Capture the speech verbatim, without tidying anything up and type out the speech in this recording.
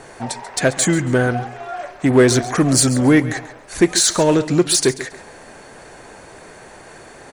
tattooed man. He wears a crimson wig, thick scarlet lipstick.